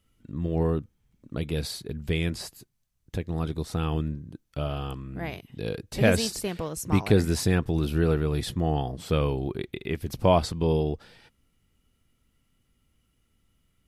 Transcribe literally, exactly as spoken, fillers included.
more, I guess, advanced technological sound um, right. uh, test. Because each sample is smaller. Because the sample is really, really small. So if it's possible...